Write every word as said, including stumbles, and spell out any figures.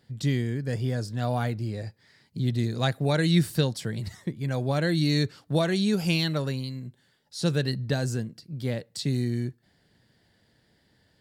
do that he has no idea you do? Like, what are you filtering? you know, what are you, what are you handling so that it doesn't get to